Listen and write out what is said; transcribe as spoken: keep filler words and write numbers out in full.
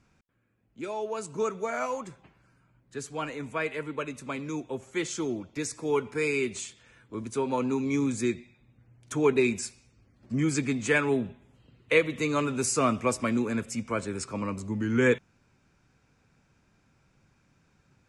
Yo, what's good, world? Just want to invite everybody to my new official Discord page. We'll be talking about new music, tour dates, music in general, everything under the sun. Plus my new N F T project is coming up. It's going to be lit.